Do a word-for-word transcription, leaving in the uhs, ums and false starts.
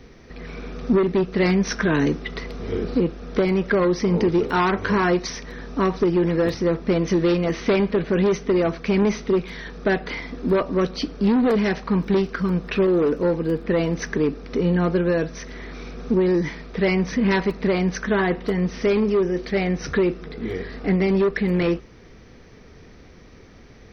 will be transcribed. Yes. It, then it goes into also. the archives of the University of Pennsylvania Center for History of Chemistry, but what, what you will have complete control over the transcript. In other words, we'll trans have it transcribed and send you the transcript, yes. and then you can make